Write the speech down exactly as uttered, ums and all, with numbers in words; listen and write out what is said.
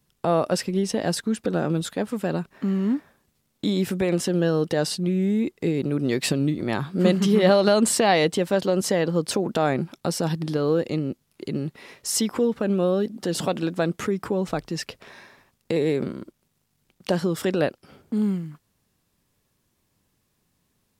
og Oscar Ghita er skuespiller og manuskriptforfatter. Mm. I forbindelse med deres nye, øh, nu er den jo ikke så ny mere, men de havde lavet en serie, de har først lavet en serie, der hedder To Døgn, og så har de lavet en, en sequel på en måde, det tror jeg det lidt var en prequel faktisk, øh, der hed Frit Land. Mm.